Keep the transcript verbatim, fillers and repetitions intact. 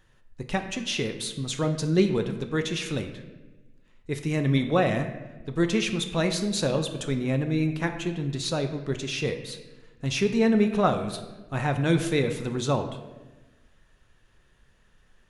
The captured ships must run to leeward of the British fleet. If the enemy wear, the British must place themselves between the enemy and captured and disabled British ships, and should the enemy close, I have no fear for the result.